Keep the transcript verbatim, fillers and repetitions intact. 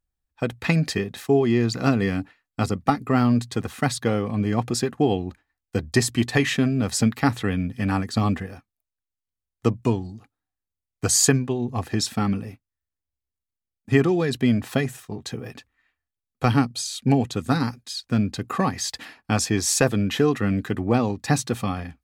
had painted four years earlier as a background to the fresco on the opposite wall, the Disputation of Saint Catherine in Alexandria. The bull, the symbol of his family. He had always been faithful to it, perhaps more to that than to Christ, as his seven children could well testify